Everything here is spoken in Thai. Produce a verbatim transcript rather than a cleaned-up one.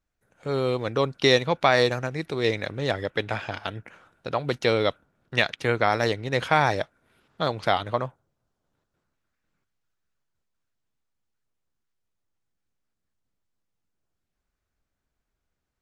เออเหมือนโดนเกณฑ์เข้าไปทั้งทั้งที่ตัวเองเนี่ยไม่อยากจะเป็นทหารแต่ต้องไปเจอกับเนี่ยเจอกับอะไรอย่างนี้ในค่ายอ่ะน่าสงสารเขาเนาะ